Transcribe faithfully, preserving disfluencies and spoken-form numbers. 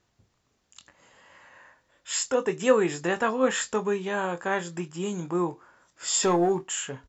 что ты делаешь для того чтобы я каждый день был все лучше